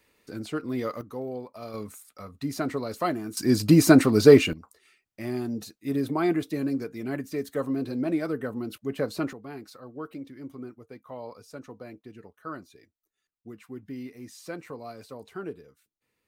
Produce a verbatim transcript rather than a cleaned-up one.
And certainly a, a goal of, of decentralized finance is decentralization. And it is my understanding that the United States government and many other governments which have central banks are working to implement what they call a central bank digital currency, which would be a centralized alternative